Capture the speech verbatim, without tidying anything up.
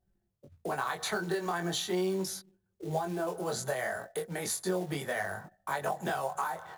When I turned in my machines, OneNote was there. It may still be there. I don't know. I